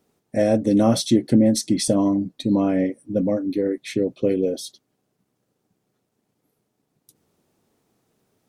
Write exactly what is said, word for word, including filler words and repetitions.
Add the Nastya Kamensky song to my The Martin Garrix Show playlist.